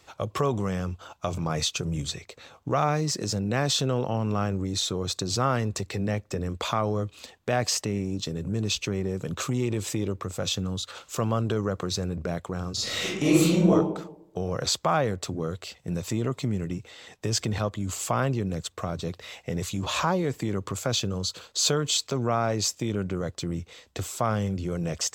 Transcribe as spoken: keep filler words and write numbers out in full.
a program of Maestro Music. Rise is a national online resource designed to connect and empower backstage and administrative and creative theater professionals from underrepresented backgrounds. If you work or aspire to work in the theater community, this can help you find your next project. And if you hire theater professionals, search the Rise Theater Directory to find your next